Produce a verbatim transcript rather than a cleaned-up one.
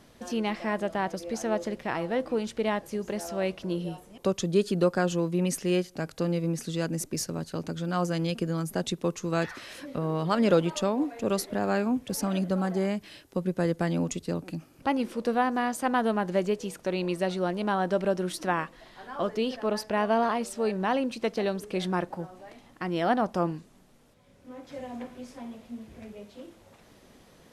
Nachádza táto spisovateľka aj veľkú inšpiráciu pre svoje knihy. To, čo deti dokážu vymyslieť, tak to nevymyslí žiadny spisovateľ. Takže naozaj niekedy len stačí počúvať uh, hlavne rodičov, čo rozprávajú, čo sa u nich doma deje, poprípade pani učiteľky. Pani Futová má sama doma dve deti, s ktorými zažila nemalé dobrodružstvá. O tých porozprávala aj svojim malým čitateľom z Kežmarku. A nie len o tom. Máte ráda písanie kníh pre deti?